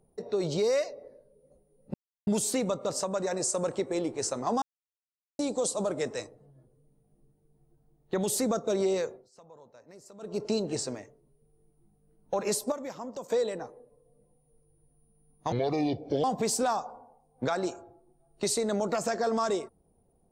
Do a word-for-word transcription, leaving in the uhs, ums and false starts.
तो ये मुसीबत पर सबर यानी सबर की पहली किस्म है। हम को सबर कहते हैं कि मुसीबत पर ये सबर होता है, नहीं, सबर की तीन किस्में और इस पर भी हम तो फेल है ना। हमारे ये फिसला गाली, किसी ने मोटरसाइकिल मारी,